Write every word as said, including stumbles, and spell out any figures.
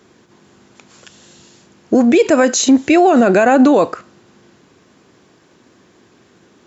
убитого чемпиона городок